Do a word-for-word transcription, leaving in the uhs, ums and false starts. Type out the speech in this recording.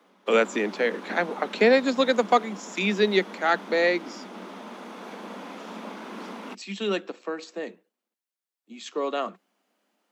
Oh, that's the entire... Can't I just look at the fucking season, you cockbags? It's usually like the first thing. You scroll down.